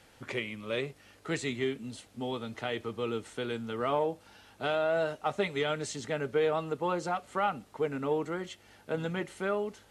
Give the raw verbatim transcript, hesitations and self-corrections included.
Keenly. Chrissy Hughton's more than capable of filling the role. Uh, I think the onus is going to be on the boys up front, Quinn and Aldridge, and the midfield,